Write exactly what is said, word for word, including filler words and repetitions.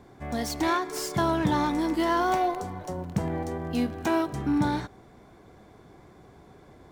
Was not so long ago, you broke my